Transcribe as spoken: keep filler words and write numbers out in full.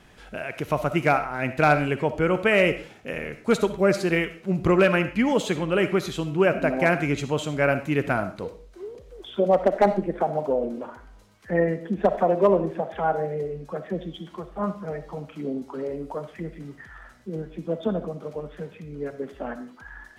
eh, che fa fatica a entrare nelle coppe europee. Eh, questo può essere un problema in più, o secondo lei questi sono due attaccanti no. che ci possono garantire tanto? Sono attaccanti che fanno gol. Eh, chi sa fare gol li sa fare in qualsiasi circostanza e con chiunque, in qualsiasi eh, situazione contro qualsiasi avversario.